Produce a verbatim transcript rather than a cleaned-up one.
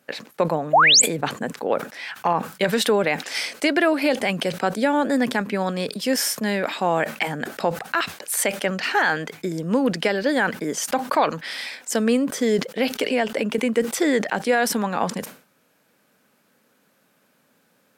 på gång nu i Vattnet går. Ja, jag förstår det. Det beror helt enkelt på att jag, Nina Campioni, just nu har en pop-up second hand i Modgallerian i Stockholm. Så min tid räcker helt enkelt inte tid att göra så många avsnitt